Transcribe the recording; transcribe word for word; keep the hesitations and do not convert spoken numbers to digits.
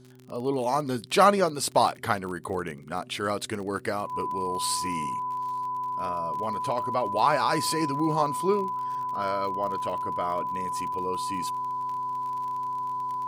a little on the Johnny on the spot kind of recording. Not sure how it's going to work out, but we'll see. Uh, want to talk about why I say the Wuhan flu. I uh, want to talk about Nancy Pelosi's